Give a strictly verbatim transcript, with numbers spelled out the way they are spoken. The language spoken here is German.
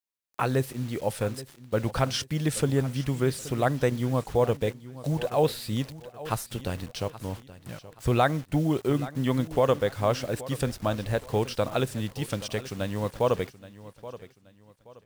alles in die Offense, weil du kannst Spiele verlieren, wie du willst, solange dein junger Quarterback gut aussieht, hast du deinen Job noch. Ja. Solange du irgendeinen jungen Quarterback hast, als Defense-minded Head Coach, dann alles in die Defense steckst und dein junger Quarterback